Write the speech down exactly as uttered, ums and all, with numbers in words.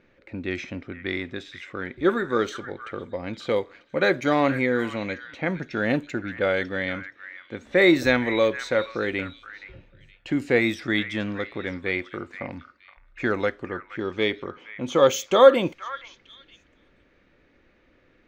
conditions would be. This is for an irreversible turbine. So what I've drawn here is on a temperature entropy diagram, the phase envelope separating two-phase region, liquid and vapor, from pure liquid or pure vapor. And so our starting